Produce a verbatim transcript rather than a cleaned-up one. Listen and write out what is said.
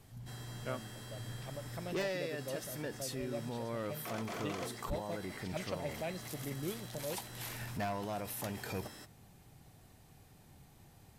Ja. Kann man, kann man yeah, yeah, yeah, testament to more Funko's quality control. Kann schon ein kleines Problem lösen von euch. Now a lot of Funko